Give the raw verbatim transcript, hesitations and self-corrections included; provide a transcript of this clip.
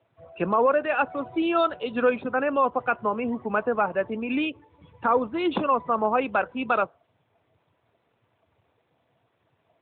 که موارد اساسی آن اجرای شدن موافقتنامه حکومت وحدت ملی، توزیع شناسنامه‌های برقی بر